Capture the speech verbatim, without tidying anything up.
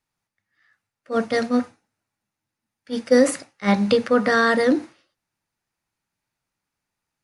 "Potamopicus antipodarum"